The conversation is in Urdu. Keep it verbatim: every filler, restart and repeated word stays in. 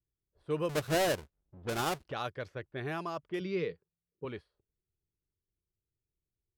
صبح بخیر جناب، کیا کر سکتے ہیں ہم آپ کے لیے؟ پولیس